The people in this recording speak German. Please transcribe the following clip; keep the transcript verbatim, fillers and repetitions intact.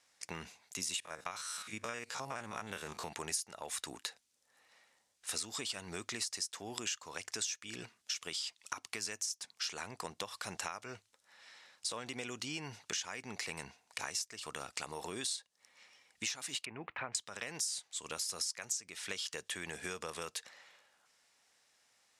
die sich bei Bach wie bei kaum einem anderen Komponisten auftut. Versuche ich ein möglichst historisch korrektes Spiel, sprich abgesetzt, schlank und doch kantabel? Sollen die Melodien bescheiden klingen, geistlich oder glamourös? Wie schaffe ich genug Transparenz, sodass das ganze Geflecht der Töne hörbar wird?